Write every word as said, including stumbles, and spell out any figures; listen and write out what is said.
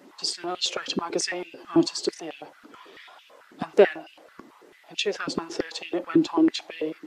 just an Illustrator magazine, Artist of the Year. And then, in two thousand thirteen, it went on to be